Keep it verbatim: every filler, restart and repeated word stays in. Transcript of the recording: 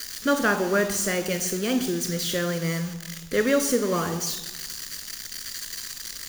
Not that I have a word to say against the Yankees, Miss Shirley, ma'am. They're real civilized.